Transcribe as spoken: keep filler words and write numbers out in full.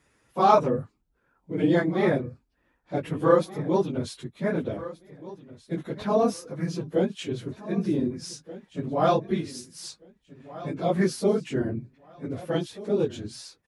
father, when a young man, had traversed the wilderness to Canada, and could tell us of his adventures with Indians and wild beasts, and of his sojourn in the French villages